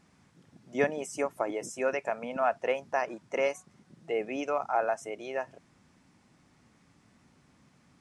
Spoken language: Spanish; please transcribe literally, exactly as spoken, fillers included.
Dionisio falleció de camino a Treinta y Tres debido a las heridas recibidas.